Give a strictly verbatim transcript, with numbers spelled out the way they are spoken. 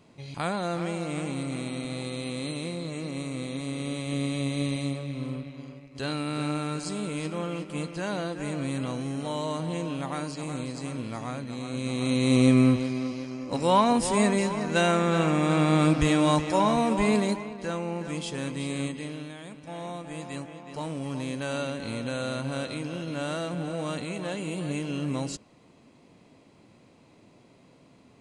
حميم تنزيل الكتاب من الله العزيز العليم غافر الذنب وقابل التوب شديد العقاب ذي الطول لا إله إلا هو إليه المصير.